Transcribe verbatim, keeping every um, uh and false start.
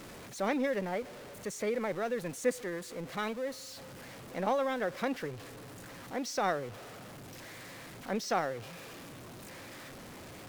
So I'm here tonight to say to my brothers and sisters in Congress and all around our country, I'm sorry. I'm sorry.